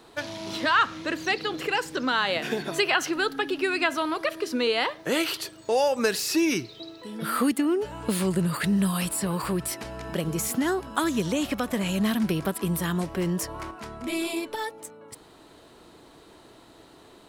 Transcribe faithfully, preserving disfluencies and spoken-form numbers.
Ja, perfect om het gras te maaien. Zeg, als je wilt, pak ik uw gazon ook even mee, hè? Echt? Oh, merci. Goed doen voelde nog nooit zo goed. Breng dus snel al je lege batterijen naar een B E P A D-inzamelpunt. B E P A D.